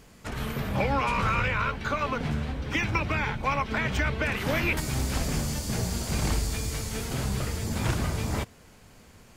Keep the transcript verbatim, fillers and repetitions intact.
Hold on, honey, I'm coming. Get in my back while I patch up Betty, will you?